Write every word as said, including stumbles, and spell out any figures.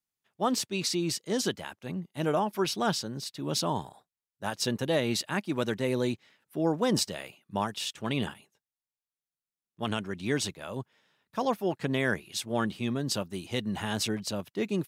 One species is adapting, and it offers lessons to us all. That's in today's AccuWeather Daily for Wednesday, March twenty-ninth. one hundred years ago, colorful canaries warned humans of the hidden hazards of digging